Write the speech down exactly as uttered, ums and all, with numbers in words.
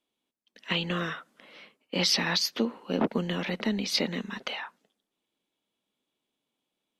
Ainhoa, ez ahaztu webgune horretan izena ematea.